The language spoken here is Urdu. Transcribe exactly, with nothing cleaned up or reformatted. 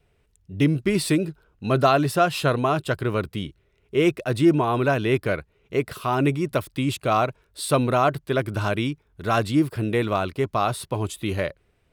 ڈمپی سنگھ مدالسا شرما چکرورتی ایک عجیب معاملہ لے کر ایک خانگی تفتیش کار سمراٹ تلکدھاری راجیو کھنڈیلوال کے پاس پہنچتی ہے.